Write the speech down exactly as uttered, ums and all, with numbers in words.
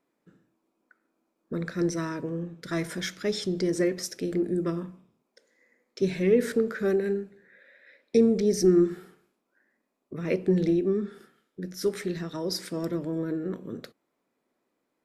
Man kann sagen, drei Versprechen dir selbst gegenüber, die helfen können, in diesem weiten Leben mit so vielen Herausforderungen und